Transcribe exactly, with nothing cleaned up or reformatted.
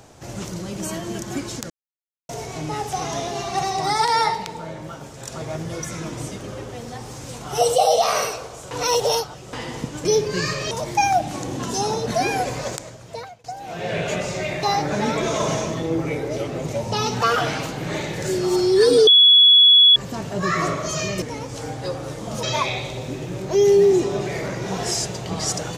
But the lady said, take a picture of it. And that's what I I can't bring them up. Like, I'm noticing what to do. I thought other girls. Sticky stuff.